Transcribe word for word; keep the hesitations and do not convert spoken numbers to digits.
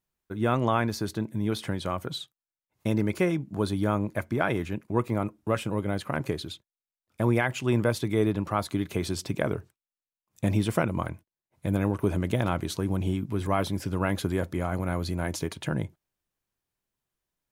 a young line assistant in the U S Attorney's Office. Andy McCabe was a young F B I agent working on Russian organized crime cases. And we actually investigated and prosecuted cases together. And he's a friend of mine. And then I worked with him again, obviously, when he was rising through the ranks of the F B I when I was the United States Attorney.